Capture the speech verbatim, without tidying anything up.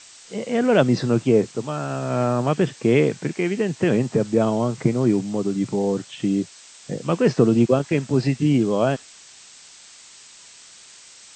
E, e allora mi sono chiesto, ma, ma perché? Perché evidentemente abbiamo anche noi un modo di porci, eh, ma questo lo dico anche in positivo, eh.